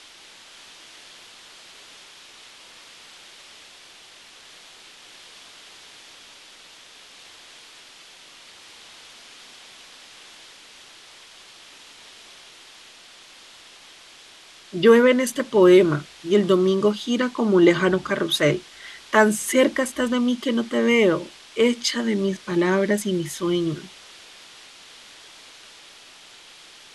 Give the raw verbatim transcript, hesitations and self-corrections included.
Llueve en este poema y el domingo gira como un lejano carrusel. Tan cerca estás de mí que no te veo, hecha de mis palabras y mis sueños.